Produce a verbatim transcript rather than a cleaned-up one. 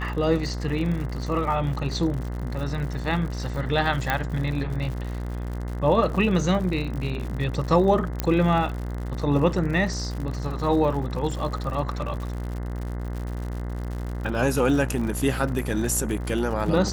لايف ستريم تتفرج على ام كلثوم، انت لازم تفهم تسافر لها مش عارف منين لمنين. فهو كل ما الزمن بي بي بيتطور كل ما متطلبات الناس بتتطور وبتعوز اكتر اكتر اكتر. انا عايز اقول لك ان في حد كان لسه بيتكلم على بس